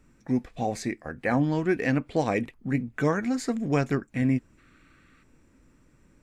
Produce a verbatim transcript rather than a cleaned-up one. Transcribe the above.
group policy are downloaded and applied regardless of whether any